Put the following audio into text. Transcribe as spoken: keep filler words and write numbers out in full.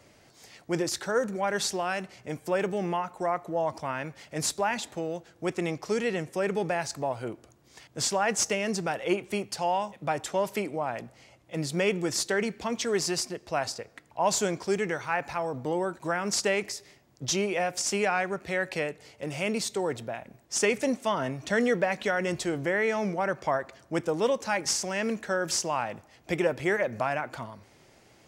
With its curved water slide, inflatable mock rock wall climb, and splash pool with an included inflatable basketball hoop. The slide stands about eight feet tall by twelve feet wide and is made with sturdy puncture-resistant plastic. Also included are high-power blower ground stakes, G F C I repair kit, and handy storage bag. Safe and fun, turn your backyard into a very own water park with the Little Tikes Slam and Curve slide. Pick it up here at buy dot com.